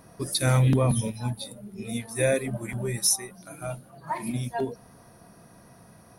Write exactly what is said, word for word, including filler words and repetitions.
cyangwa mu mugi, ntibyari buri wese aha niho